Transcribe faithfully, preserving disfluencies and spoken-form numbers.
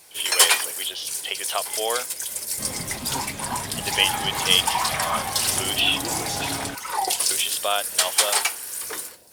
two ways. Like we just take the top four and debate who would take uh, Boosh, Boosh's spot and Alpha.